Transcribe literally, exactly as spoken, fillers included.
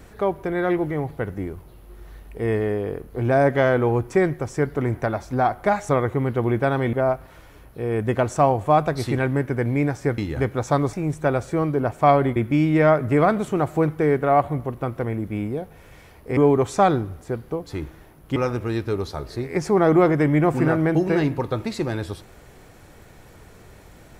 Obtener algo que hemos perdido. Eh, en la década de los ochenta, ¿cierto? La, instalación, la casa de la región metropolitana eh, de Calzados Bata, que sí. finalmente termina ¿cierto? desplazándose a la instalación de la fábrica de Melipilla, llevándose una fuente de trabajo importante a Melipilla. Eh, Eurosal, ¿cierto? Sí. ¿Qué hablar del proyecto Eurosal? ¿Sí? Esa es una grúa que terminó una finalmente... Una importantísima en esos...